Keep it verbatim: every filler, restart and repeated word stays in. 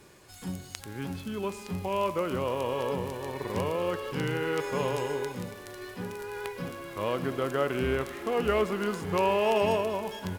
Светилась, падая, ракета, как догоревшая звезда.